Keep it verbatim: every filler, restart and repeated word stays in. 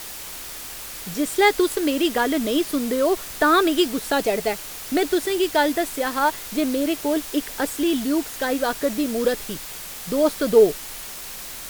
जिसलै तुस मेरी गल्ल नेईं सुनदे ओ तां मिगी गुस्सा चढ़दा ऐ। में तुसें गी कल्ल दस्सेआ हा जे मेरे कोल इक असली ल्यूक स्काईवॉकर दी मूरत ही। दोस्त दो